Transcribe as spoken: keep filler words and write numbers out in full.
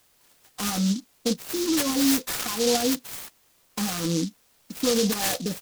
Um, the two really highlights um, sort of the, the